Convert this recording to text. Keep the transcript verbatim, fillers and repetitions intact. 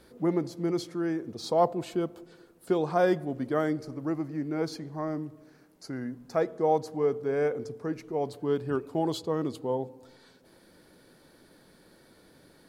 women's ministry and discipleship. Phil Haig will be going to the Riverview Nursing Home to take God's word there and to preach God's word here at Cornerstone as well.